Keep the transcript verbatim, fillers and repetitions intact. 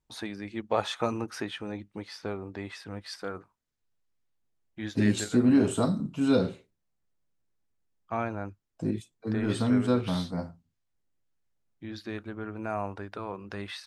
on sekizdeki başkanlık seçimine gitmek isterdim. Değiştirmek isterdim. yüzde ellilerin. Değiştirebiliyorsan güzel. Aynen. Değiştirebiliyorsan güzel Değiştirebiliriz. kanka. yüzde elli bölümü ne aldıydı onu değiştir.